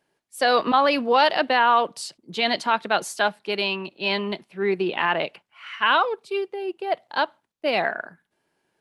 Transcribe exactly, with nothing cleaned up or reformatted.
So Molly, what about, Janet talked about stuff getting in through the attic. How do they get up there?